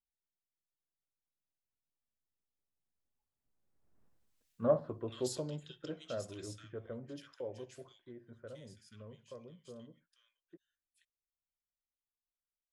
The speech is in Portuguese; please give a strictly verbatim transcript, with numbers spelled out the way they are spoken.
Nossa, eu tô totalmente estressado. Eu pedi até um dia de folga porque, sinceramente, não estou aguentando.